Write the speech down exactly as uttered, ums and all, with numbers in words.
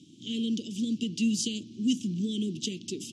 island of Lampedusa with one objective: